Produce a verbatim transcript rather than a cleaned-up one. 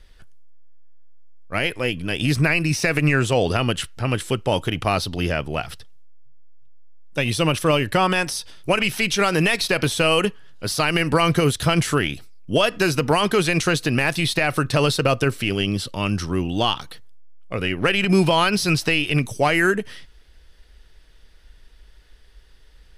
Right? Like, he's ninety-seven years old. How much, how much football could he possibly have left? Thank you so much for all your comments. Want to be featured on the next episode? Assignment Broncos Country. What does the Broncos' interest in Matthew Stafford tell us about their feelings on Drew Lock? Are they ready to move on since they inquired